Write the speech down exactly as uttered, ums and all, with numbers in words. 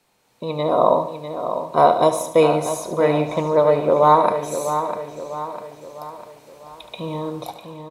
you know, you know, a, a space where you can really relax, and, and